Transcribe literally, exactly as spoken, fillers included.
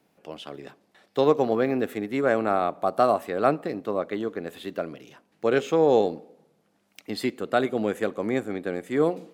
responsabilidad. Todo, como ven, en definitiva, es una patada hacia adelante en todo aquello que necesita Almería. Por eso, insisto, tal y como decía al comienzo de mi intervención,